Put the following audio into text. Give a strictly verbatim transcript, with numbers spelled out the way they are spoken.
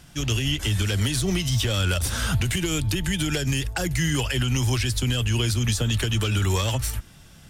et de la maison médicale. Depuis le début de l'année, Agur est le nouveau gestionnaire du réseau du syndicat du Val de Loire.